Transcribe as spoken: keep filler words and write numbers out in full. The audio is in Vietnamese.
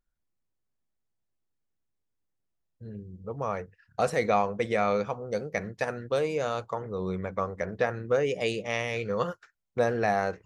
Ừ, đúng rồi. Ở Sài Gòn bây giờ không những cạnh tranh với ờ, con người mà còn cạnh tranh với a i nữa, nên là